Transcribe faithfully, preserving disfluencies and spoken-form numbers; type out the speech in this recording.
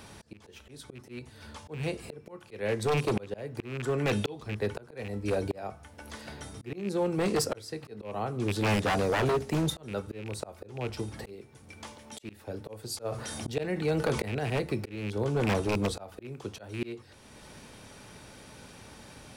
की तशखीस हुई थी, उन्हें एयरपोर्ट के रेड जोन के बजाय ग्रीन जोन में दो घंटे तक रहने दिया गया। ग्रीन जोन में इस अरसे के दौरान न्यूजीलैंड जाने वाले तीन सौ नब्बे मुसाफिर मौजूद थे। Chief health officer Janet young का कहना है कि ग्रीन जोन में मौजूद मुसाफिरीन को चाहिए